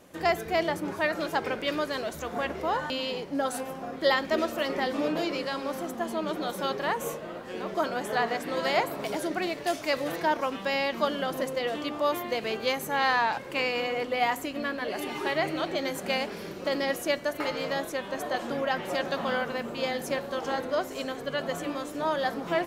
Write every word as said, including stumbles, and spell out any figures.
Es que las mujeres nos apropiemos de nuestro cuerpo y nos plantemos frente al mundo y digamos, estas somos nosotras, ¿no? Con nuestra desnudez. Es un proyecto que busca romper con los estereotipos de belleza que le asignan a las mujeres, ¿no? Tienes que tener ciertas medidas, cierta estatura, cierto color de piel, ciertos rasgos, y nosotros decimos, no, las mujeres